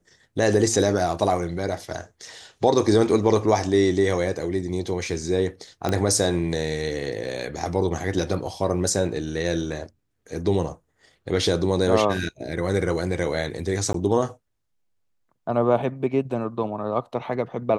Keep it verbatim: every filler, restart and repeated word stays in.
لا ده لسه لعبه طالعه من امبارح. ف برضه زي ما انت قلت، برضه كل واحد ليه ليه هوايات او ليه دنيته ماشيه ازاي. عندك مثلا آه، بحب برضه من الحاجات اللي لعبتها مؤخرا مثلا اللي هي ال- الضمنه. يا باشا الضمنه ده يا باشا اه، روقان الروقان الروقان. انت ليك اصلا الضمنه؟ انا بحب جدا الدومنة، اكتر حاجة بحب